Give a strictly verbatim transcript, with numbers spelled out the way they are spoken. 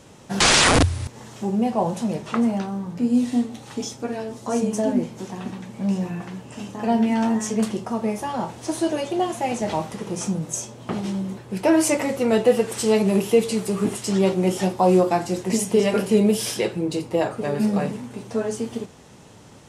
몸매가 엄청 예쁘네요. 진짜로 예쁘다. 음. 그러면 지금 B컵에서 스스로의 희망 사이즈가 어떻게 되시는지. Victoria's Secret модель чинь яг нэг левчиг зөвхөд чинь яг ингээл гоё гарч ирдэг шүү дээ. Яг тийм л хэмжээтэй байвал гоё. Victoria's Secret